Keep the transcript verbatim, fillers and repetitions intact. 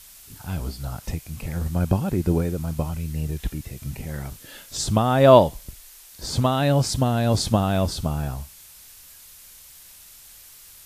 I was not taking care of my body the way that my body needed to be taken care of. Smile. Smile, smile, smile, smile.